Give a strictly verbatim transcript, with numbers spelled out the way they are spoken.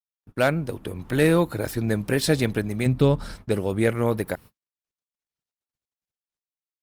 plan de autoempleo, creación de empresas y emprendimiento del gobierno de Cataluña.